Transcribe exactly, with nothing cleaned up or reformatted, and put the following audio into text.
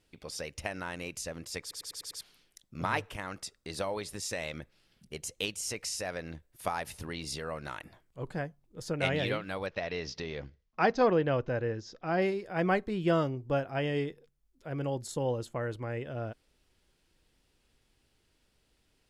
People say ten nine eight seven six. My count is always the same. It's eight six seven five three zero nine. Okay. So now and yeah, you don't know what that is, do you? I totally know what that is. I, I might be young, but I I'm an old soul as far as my uh